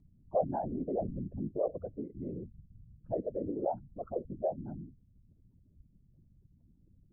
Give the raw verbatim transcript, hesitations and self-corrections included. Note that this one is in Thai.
ก่อนหน้านี้ก็ยังเป็นทำตัวปกติดีใครจะไปรู้ล่ะว่าเขาคิดแบบนั้น